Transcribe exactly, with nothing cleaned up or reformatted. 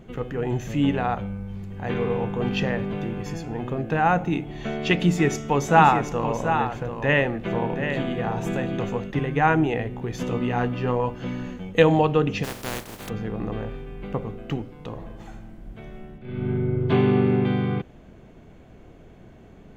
proprio in fila ai loro concerti, che si sono incontrati. C'è chi si è sposato, chi si è sposato nel frattempo, chi ha stretto forti legami, e questo viaggio è un modo di celebrare tutto, secondo me, proprio tutto.